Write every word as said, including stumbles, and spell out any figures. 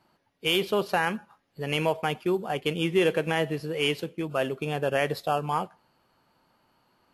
A S O S A M is the name of my cube. I can easily recognize this is A S O cube by looking at the red star mark.